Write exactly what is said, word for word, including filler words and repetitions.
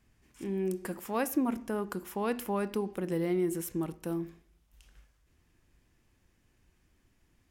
М- какво е смъртта? Какво е твоето определение за смъртта?